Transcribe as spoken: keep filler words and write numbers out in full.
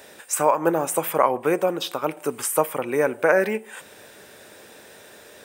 سواء منها صفرة أو بيضة. أنا اشتغلت بالصفرة اللي هي البقري.